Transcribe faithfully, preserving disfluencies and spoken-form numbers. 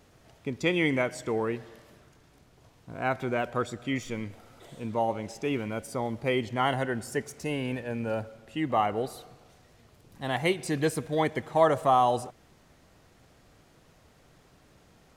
Continuing that story, after that persecution involving Stephen, that's on page nine sixteen in the Pew Bibles. And I hate to disappoint the cardophiles.